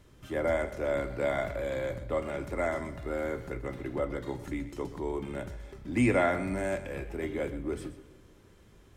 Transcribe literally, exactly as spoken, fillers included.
dichiarata da eh, Donald Trump eh, per quanto riguarda il conflitto con l'Iran, eh, trega di due settimane.